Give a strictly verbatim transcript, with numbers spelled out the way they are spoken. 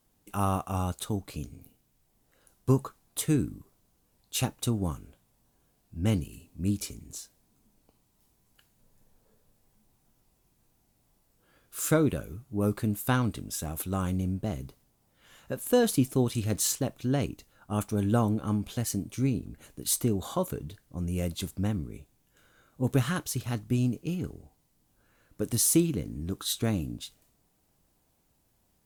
R R Tolkien. Book two, Chapter one, Many Meetings. Frodo woke and found himself lying in bed. At first he thought he had slept late after a long unpleasant dream that still hovered on the edge of memory. Or perhaps he had been ill. But the ceiling looked strange.